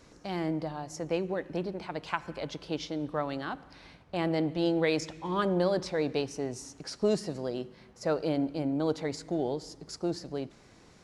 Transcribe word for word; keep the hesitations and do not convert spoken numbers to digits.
And uh, so they weren't, they didn't have a Catholic education growing up, and then being raised on military bases exclusively, so in, in military schools exclusively.